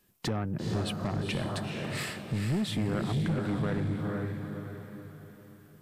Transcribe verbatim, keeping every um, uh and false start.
done this project. And this year, I'm going to be writing